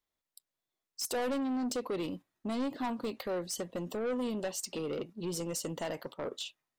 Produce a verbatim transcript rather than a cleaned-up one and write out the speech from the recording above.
Starting in antiquity, many concrete curves have been thoroughly investigated using the synthetic approach.